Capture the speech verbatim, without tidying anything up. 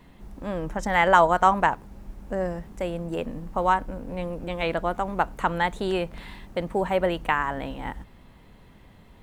อืมเพราะฉะนั้นเราก็ต้องแบบเออใจเย็นๆเพราะว่ายังยังไงเราก็ต้องแบบทำหน้าที่เป็นผู้ให้บริการอะไรเงี้ย